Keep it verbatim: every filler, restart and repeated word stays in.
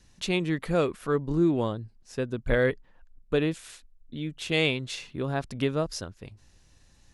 change your coat for a blue one," said the parrot. "But if you change, you'll have to give up something."